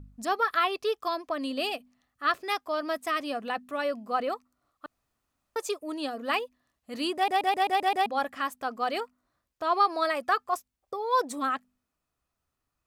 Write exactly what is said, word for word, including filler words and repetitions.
जब आइटी कम्पनीले आफ्ना कर्मचारीहरूलाई प्रयोग गऱ्यो अनि त्यसपछि उनीहरूलाई हृदयद्वारा बर्खास्त गऱ्यो तब मलाई त कस्तो झ्वाँक्